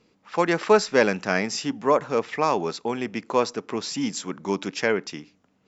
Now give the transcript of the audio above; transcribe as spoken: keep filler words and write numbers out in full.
For their first Valentine's, he brought her flowers only because the proceeds would go to charity.